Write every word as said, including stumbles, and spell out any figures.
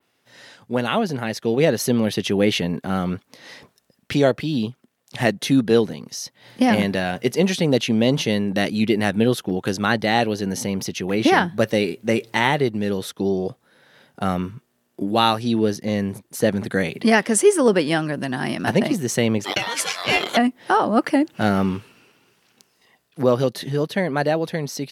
When I was in high school, we had a similar situation. Um, P R P had two buildings. Yeah. And uh, it's interesting that you mentioned that you didn't have middle school because my dad was in the same situation. Yeah. But they, they added middle school um, while he was in seventh grade. Yeah, because he's a little bit younger than I am, I, I think. think. he's the same exact. Okay. Oh, okay. Um, well, he'll he'll turn. My dad will turn six,